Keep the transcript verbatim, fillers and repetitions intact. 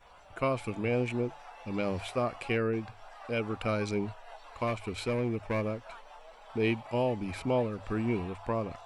cost of management, amount of stock carried, advertising, cost of selling the product, they'd all be smaller per unit of product.